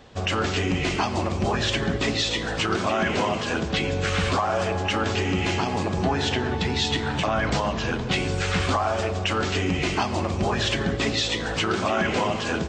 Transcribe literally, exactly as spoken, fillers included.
Turkey. I want a moister, tastier turkey. I want a deep fried turkey. I want a moister, tastier turkey. I want a deep fried turkey. I want a moister, tastier turkey. I want a